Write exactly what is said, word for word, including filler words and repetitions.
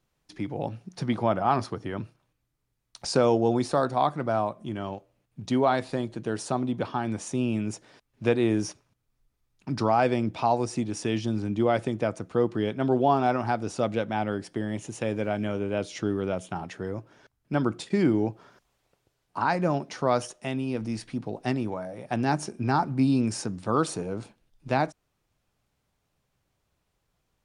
people, to be quite honest with you. So when we start talking about, you know, do I think that there's somebody behind the scenes that is driving policy decisions, and do I think that's appropriate? Number one, I don't have the subject matter experience to say that I know that that's true or that's not true. Number two, I don't trust any of these people anyway. And that's not being subversive. That's